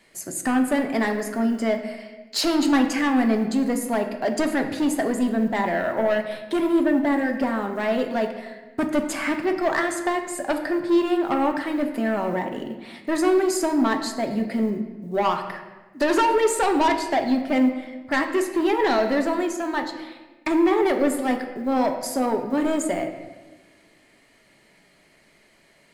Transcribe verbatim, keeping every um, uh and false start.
Wisconsin, and I was going to change my talent and do this like a different piece that was even better, or get an even better gown, right? Like, but the technical aspects of competing are all kind of there already. There's only so much that you can walk. There's only so much that you can practice piano. There's only so much. And then it was like, well, so what is it?